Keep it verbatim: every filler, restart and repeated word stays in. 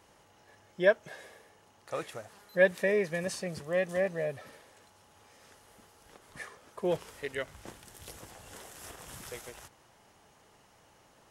Yep. Coach with. Red phase, man. This thing's red, red, red. Cool. Hey, Joe. Take me.